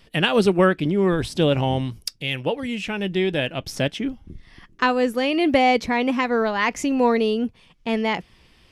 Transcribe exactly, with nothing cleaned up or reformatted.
And I was at work and you were still at home. And what were you trying to do that upset you? I was laying in bed trying to have a relaxing morning, and that